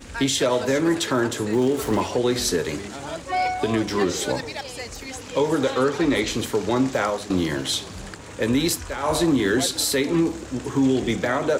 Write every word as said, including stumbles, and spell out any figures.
He shall then return to rule from a holy city, the New Jerusalem, over the earthly nations for one thousand years. And these thousand years, Satan, who will be bound up